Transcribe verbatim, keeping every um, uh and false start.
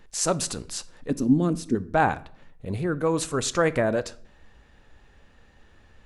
Substance. It's a monster bat, and here goes for a strike at it.